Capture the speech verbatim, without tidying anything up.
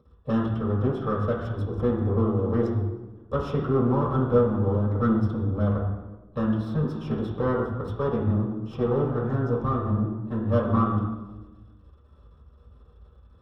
and to reduce her affections within the rule of reason. But she grew more ungovernable and earnest in the matter, and since she despaired of persuading him, she laid her hands upon him, and had mind